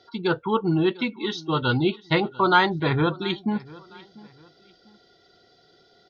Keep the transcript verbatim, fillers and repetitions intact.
Tour nötig ist oder nicht, hängt von einem behördlichen